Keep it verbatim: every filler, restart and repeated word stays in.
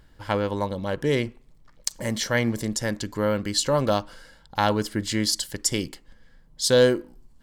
however long it might be, and train with intent to grow and be stronger uh, with reduced fatigue. So